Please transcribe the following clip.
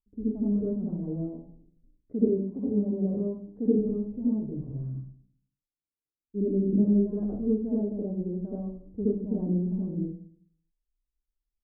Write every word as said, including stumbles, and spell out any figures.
기성으로 정하여 그를 찬양하는 자로 그리로 평하게 하라. 이는 너희가 보수할 자에 대해서 좋지 않은 성을